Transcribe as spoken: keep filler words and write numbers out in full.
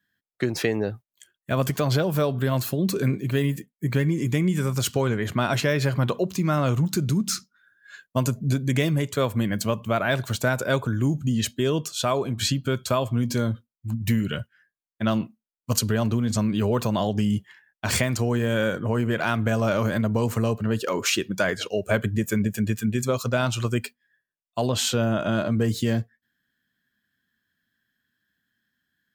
kunt vinden. Ja, wat ik dan zelf wel briljant vond, en ik weet niet, ik weet niet, ik denk niet dat dat een spoiler is, maar als jij zeg maar de optimale route doet, want het, de, de game heet twaalf minutes, wat, waar eigenlijk voor staat, elke loop die je speelt zou in principe twaalf minuten duren. En dan, wat ze briljant doen, is dan, je hoort dan al die agent hoor je, hoor je weer aanbellen en naar boven lopen en dan weet je, oh shit, mijn tijd is op. Heb ik dit en dit en dit en dit wel gedaan, zodat ik alles uh, uh, een beetje